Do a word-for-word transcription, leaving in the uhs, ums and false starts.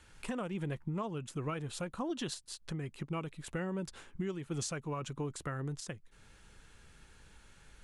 cannot even acknowledge the right of psychologists to make hypnotic experiments merely for the psychological experiment's sake.